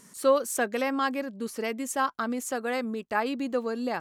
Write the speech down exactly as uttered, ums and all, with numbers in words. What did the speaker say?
So सगले मागीर दुसरे दिसा आमी सगळे मिटाई बी दवरल्या.